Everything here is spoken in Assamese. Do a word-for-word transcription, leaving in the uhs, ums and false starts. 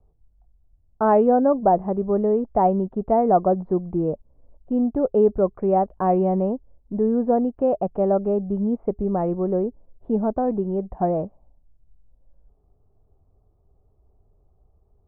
আৰিয়ানক বাধা দিবলৈ তাই নিকিতাৰ লগত যোগ দিয়ে, কিন্তু এই প্ৰক্ৰিয়াত আৰিয়ানে দুয়োজনীকে একেলগে ডিঙি চেপি মাৰিবলৈ সিহঁতৰ ডিঙিত ধৰে।